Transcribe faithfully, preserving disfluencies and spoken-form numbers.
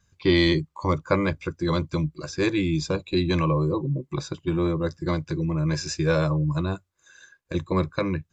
que comer carne es prácticamente un placer y sabes que yo no lo veo como un placer, yo lo veo prácticamente como una necesidad humana el comer carne.